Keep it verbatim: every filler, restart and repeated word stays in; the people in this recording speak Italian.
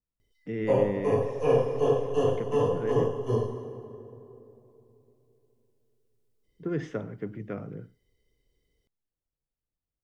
E... Hai capito, vedi? Dove sta la capitale?